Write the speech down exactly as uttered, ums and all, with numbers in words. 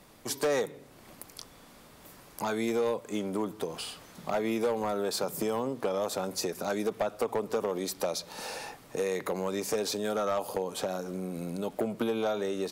Usted, ha habido indultos, ha habido malversación que ha dado Sánchez, ha habido pacto con terroristas, eh, como dice el señor Araujo, o sea, no cumple las leyes.